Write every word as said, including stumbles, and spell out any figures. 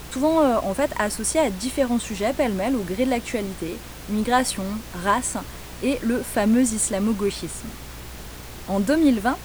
souvent euh, en fait associés à différents sujets pêle-mêle au gré de l'actualité, migration, race et le fameux islamo-gauchisme. En deux mille vingt,